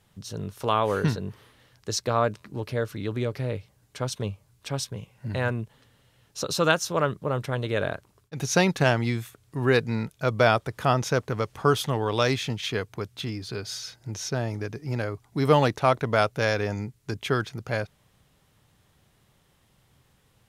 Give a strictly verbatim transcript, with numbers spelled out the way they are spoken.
and flowers, and this God will care for you. You'll be okay. Trust me. Trust me. Mm-hmm. And so, so that's what I'm what I'm trying to get at. At the same time, you've written about the concept of a personal relationship with Jesus and saying that, you know, we've only talked about that in the church in the past